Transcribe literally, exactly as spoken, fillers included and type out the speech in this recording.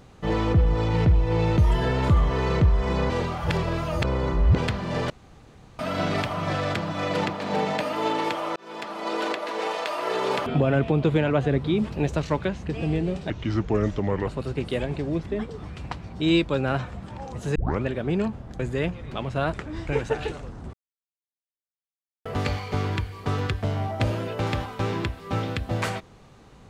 Bueno, el punto final va a ser aquí, en estas rocas que están viendo. Aquí se pueden tomar las fotos que quieran, que gusten. Y pues nada, este es el bueno. del camino. Pues de, vamos a regresar.